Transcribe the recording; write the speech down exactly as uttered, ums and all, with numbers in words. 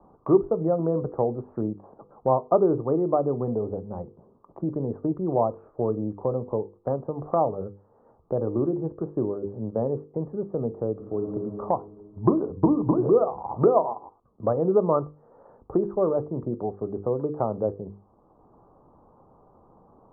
Groups of young men patrolled the streets, while others waited by their windows at night, keeping a sleepy watch for the quote-unquote phantom prowler that eluded his pursuers and vanished into the cemetery before he could be caught. Blah, blah, blah, blah, blah. By the end of the month, police were arresting people for disorderly conduct and